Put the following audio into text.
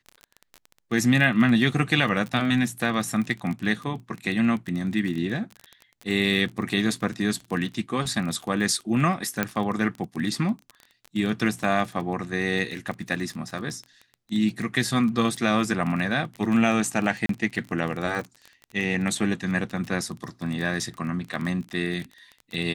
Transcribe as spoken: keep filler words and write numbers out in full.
Pues mira, mano, yo creo que la verdad también está bastante complejo porque hay una opinión dividida, eh, porque hay dos partidos políticos en los cuales uno está a favor del populismo y otro está a favor del capitalismo, ¿sabes? Y creo que son dos lados de la moneda. Por un lado está la gente que, pues la verdad, eh, no suele tener tantas oportunidades económicamente,